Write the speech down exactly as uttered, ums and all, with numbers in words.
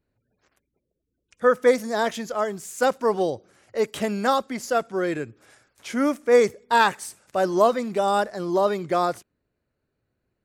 Her faith and actions are inseparable. It cannot be separated. True faith acts by loving God and loving God's